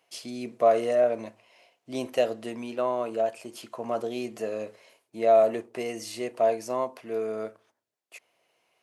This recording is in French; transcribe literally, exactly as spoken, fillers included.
City, Bayern, l'Inter de Milan, il y a Atlético Madrid, euh, il y a le P S G par exemple. euh,